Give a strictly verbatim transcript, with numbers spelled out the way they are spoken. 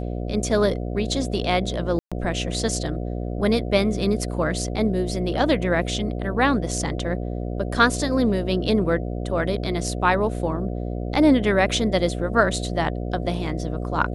until it reaches the edge of a low-pressure system, when it bends in its course and moves in the other direction and around this center, but constantly moving inward toward it in a spiral form and in a direction that is reversed to that of the hands of a clock.